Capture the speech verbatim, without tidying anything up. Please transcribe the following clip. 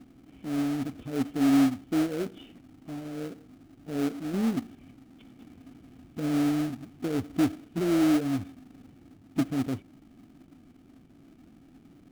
and Python C H R O N. Then there's these three uh, different